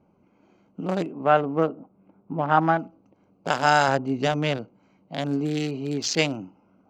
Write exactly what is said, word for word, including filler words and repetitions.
Lloyd Valberg, Mohamed Taha Haji Jamil and Lee Hee Seng.